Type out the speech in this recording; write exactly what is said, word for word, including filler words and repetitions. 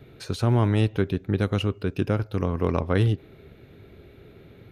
Seesama meetodit, mida kasutati Tartu laululava ehitamisel.